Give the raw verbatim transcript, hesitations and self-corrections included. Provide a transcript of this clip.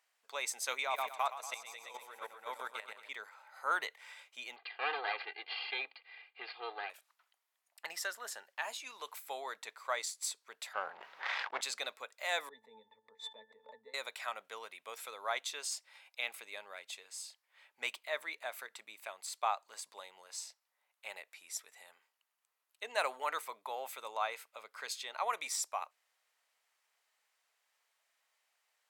place, and so he often taught the same thing over and over and over again, and Peter heard it. He internalized it. It shaped his whole life. And he says, listen, as you look forward to Christ's return, which is going to put everything into perspective, a day of accountability, both for the righteous and for the unrighteous, make every effort to be found spotless, blameless, and at peace with him. Isn't that a wonderful goal for the life of a Christian? I want to be spotless.